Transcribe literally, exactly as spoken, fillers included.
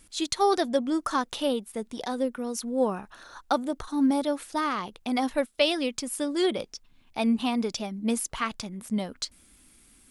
She told of the blue cockades that the other girls wore, of the palmetto flag, and of her failure to salute it, and handed him Miss Patten's note.